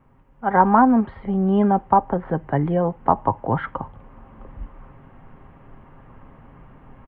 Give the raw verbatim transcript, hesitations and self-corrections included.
Романом свинина, папа заболел, папа кошка.